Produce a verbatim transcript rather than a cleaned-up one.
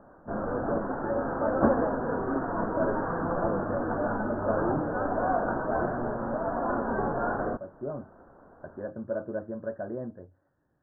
Aquí la temperatura siempre es caliente.